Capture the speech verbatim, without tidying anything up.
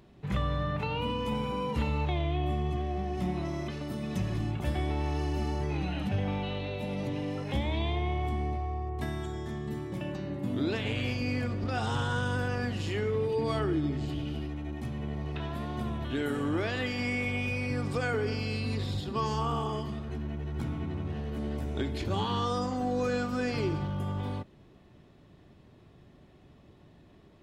Leave behind your worries, they're really very small, and come with me